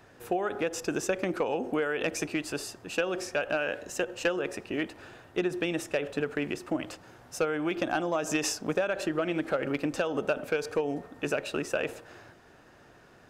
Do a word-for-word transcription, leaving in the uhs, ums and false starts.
Before it gets to the second call, where it executes a shell, ex uh, shell execute, it has been escaped at a previous point. So we can analyze this without actually running the code. We can tell that that first call is actually safe.